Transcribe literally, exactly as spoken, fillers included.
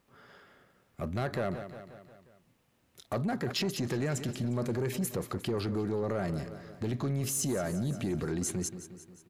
Однако, однако, к чести итальянских кинематографистов, как я уже говорил ранее, далеко не все они перебрались на